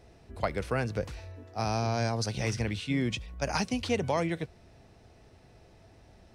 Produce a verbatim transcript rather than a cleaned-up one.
quite good friends, but uh, I was like, yeah, he's going to be huge. But I think he had to borrow your guitar.